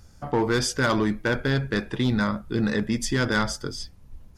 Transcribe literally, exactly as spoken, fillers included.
Povestea lui Pepe Petrina în ediția de astăzi.